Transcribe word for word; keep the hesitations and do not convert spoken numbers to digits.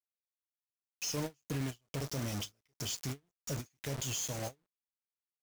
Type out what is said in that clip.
Són els primers apartaments d'aquest estil edificats a Salou.